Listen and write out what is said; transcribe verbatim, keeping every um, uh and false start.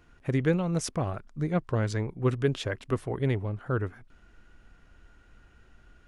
Had he been on the spot, the uprising would have been checked before anyone heard of it.